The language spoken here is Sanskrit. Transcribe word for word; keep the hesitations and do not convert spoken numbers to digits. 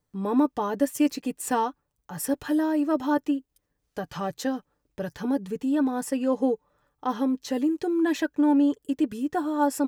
मम पादस्य चिकित्सा असफला इव भाति, तथा च प्रथमद्वितीयमासयोः अहं चलिन्तुं न शक्नोमि इति भीतः आसम्।